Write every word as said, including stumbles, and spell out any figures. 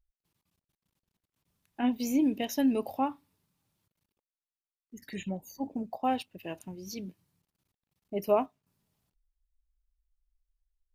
Invisible, mais personne me croit. Est-ce que je m'en fous qu'on me croie? Je préfère être invisible. Et toi?